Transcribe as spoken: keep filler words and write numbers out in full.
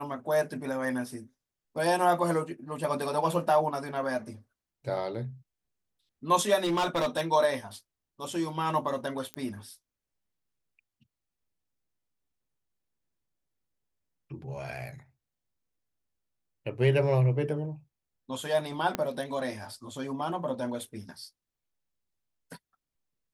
no me acuesto y pila de vaina así. Pero ella no va a coger lucha, lucha contigo, te voy a soltar una de una vez a ti. Dale. No soy animal, pero tengo orejas. No soy humano, pero tengo espinas. Bueno. Repítemelo, repítemelo. No soy animal, pero tengo orejas. No soy humano, pero tengo espinas.